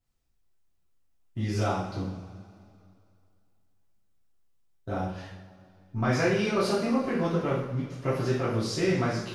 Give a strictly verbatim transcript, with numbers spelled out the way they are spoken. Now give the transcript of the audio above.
Exato. Tá. Mas aí eu só tenho uma pergunta para fazer para você, mas